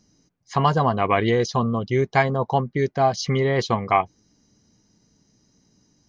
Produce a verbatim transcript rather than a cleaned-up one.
様々なバリエーションの流体のコンピュータシミュレーションが